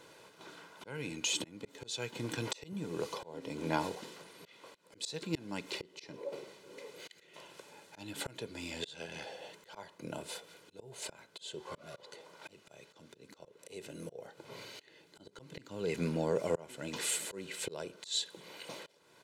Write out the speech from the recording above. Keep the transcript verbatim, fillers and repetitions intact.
Very interesting, because I can continue recording now. I'm sitting in my kitchen, and in front of me is a carton of low-fat super milk made by a company called Avonmore. Now, the company called Avonmore are offering free flights